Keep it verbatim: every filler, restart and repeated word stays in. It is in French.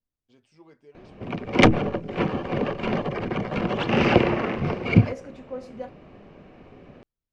J'ai toujours été riche. Est-ce que tu considères